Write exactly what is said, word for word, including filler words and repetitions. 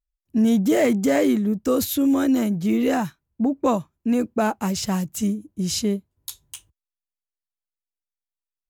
Niger jẹ́ ìlú tó súnmọ́ Nàìjíríà púpọ̀ nípa àṣà àti ìṣe.